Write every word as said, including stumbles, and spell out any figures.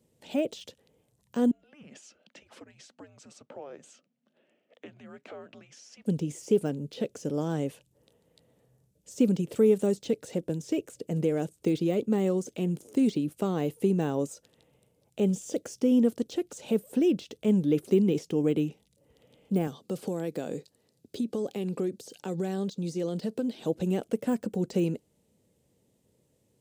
patched, unless Te-Whare brings a surprise. And there are currently seventy-seven chicks alive. seventy-three of those chicks have been sexed, and there are thirty-eight males and thirty-five females. And sixteen of the chicks have fledged and left their nest already. Now, before I go, people and groups around New Zealand have been helping out the Kakapo team.